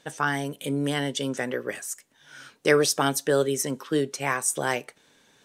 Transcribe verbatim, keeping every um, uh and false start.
identifying and managing vendor risk. Their responsibilities include tasks like